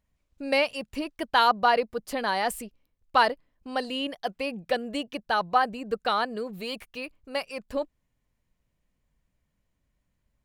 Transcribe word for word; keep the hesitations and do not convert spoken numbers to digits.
ਮੈਂ ਇੱਥੇ ਕਿਤਾਬ ਬਾਰੇ ਪੁੱਛਣ ਆਇਆ ਸੀ ਪਰ ਮਲੀਨ ਅਤੇ ਗੰਦੀ ਕਿਤਾਬਾਂ ਦੀ ਦੁਕਾਨ ਨੂੰ ਵੇਖ ਕੇ ਮੈਂ ਇੱਥੋਂ